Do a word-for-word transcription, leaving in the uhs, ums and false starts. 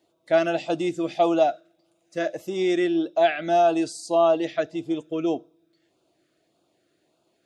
كان الحديث حول تأثير الأعمال الصالحة في القلوب،